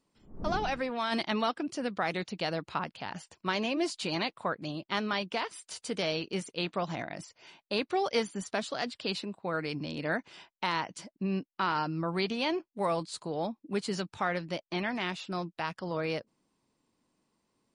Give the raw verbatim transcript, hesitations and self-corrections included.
Hello, everyone, and welcome to the Brighter Together podcast. My name is Janet Courtney, and my guest today is April Harris. April is the Special Education Coordinator at uh, Meridian World School, which is a part of the International Baccalaureate